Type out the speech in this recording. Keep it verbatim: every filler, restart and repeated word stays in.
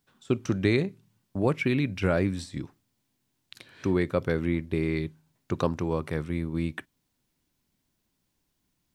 So today, what really drives you to wake up every day, to come to work every week?